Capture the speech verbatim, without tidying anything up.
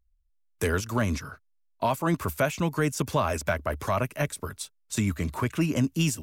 There's Grainger, offering professional-grade supplies backed by product experts so you can quickly and easily